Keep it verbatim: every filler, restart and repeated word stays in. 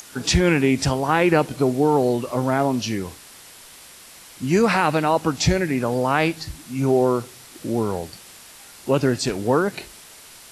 opportunity to light up the world around you. You have an opportunity to light your world, whether it's at work,